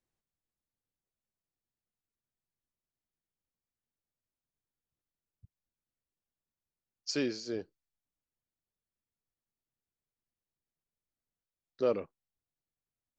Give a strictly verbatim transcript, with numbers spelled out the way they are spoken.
Sí, sí, sí, claro.